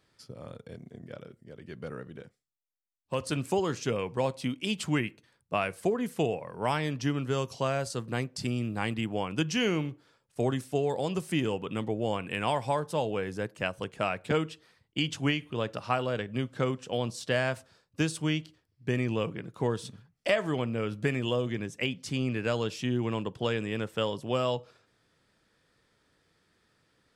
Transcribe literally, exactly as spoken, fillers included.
uh, and, and gotta gotta get better every day. Hudson Fuller Show, brought to you each week by forty-four Ryan Jumonville, class of nineteen ninety-one. The Jum, forty-four on the field, but number one in our hearts always at Catholic High. Coach, each week we like to highlight a new coach on staff. This week, Benny Logan. Of course, everyone knows Benny Logan is eighteen at L S U, went on to play in the N F L as well.